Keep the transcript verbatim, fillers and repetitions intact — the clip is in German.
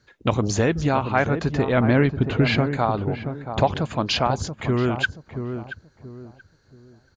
Noch im selben Jahr heiratete er Mary Patricia Carlo, Tochter von Charles Currier.